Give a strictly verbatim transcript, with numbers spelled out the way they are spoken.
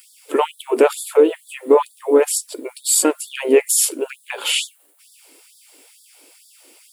Plan d'Arfeuil du bord ouest de Saint-Yrieix-la-Perche.